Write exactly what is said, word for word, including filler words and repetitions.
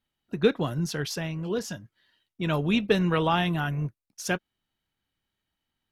The good ones are saying, listen, you know, we've been relying on